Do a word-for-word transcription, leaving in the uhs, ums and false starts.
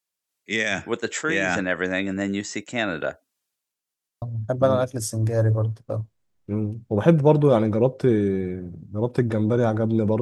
Yeah. with the trees Yeah. and everything, and then you see Canada. بحب انا مم. الاكل السنجاري برضه. مم. وبحب برضو يعني جربت جربت الجمبري عجبني برضو.